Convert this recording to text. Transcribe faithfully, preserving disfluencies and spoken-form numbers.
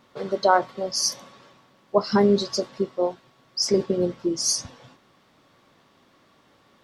In the darkness were hundreds of people sleeping in peace.